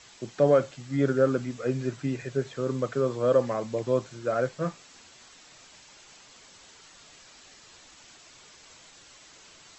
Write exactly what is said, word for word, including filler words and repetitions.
والطبق الكبير ده اللي بيبقى ينزل فيه حتت شاورما كده صغيرة مع البطاطس دي، عارفها؟